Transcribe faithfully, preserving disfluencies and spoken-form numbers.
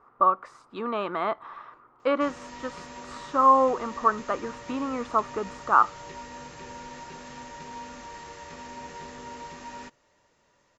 books, you name it. It is just so important that you're feeding yourself good stuff.